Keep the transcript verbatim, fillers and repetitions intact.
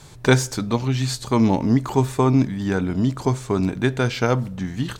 Test d'enregistrement microphone via le microphone détachable du Virtual.